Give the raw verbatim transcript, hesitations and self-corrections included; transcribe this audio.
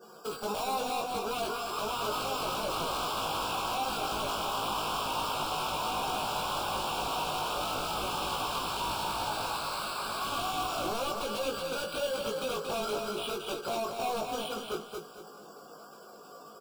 From all walks of life around the country. We're up against decades of dinner parties and shit that cause politicians to